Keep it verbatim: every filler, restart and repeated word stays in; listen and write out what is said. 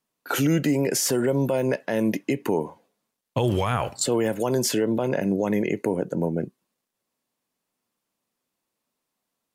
including Seremban and Ipoh. Oh, wow. So we have one in Seremban and one in Ipoh at the moment.